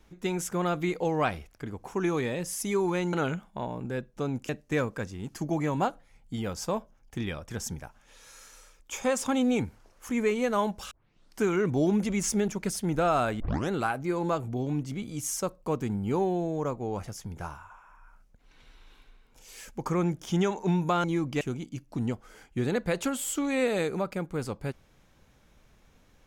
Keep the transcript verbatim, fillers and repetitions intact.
Everything's gonna be alright 그리고 쿨리오의 See You When을 어, 냈던 Get There까지 두 곡의 음악 이어서 들려드렸습니다. 최선희님, 프리웨이에 나온 팝들 모음집이 있으면 좋겠습니다. 이번엔 라디오 음악 모음집이 있었거든요 라고 하셨습니다. 뭐 그런 기념 음반 이후의 기억이 있군요. 예전에 배철수의 음악 캠프에서 배...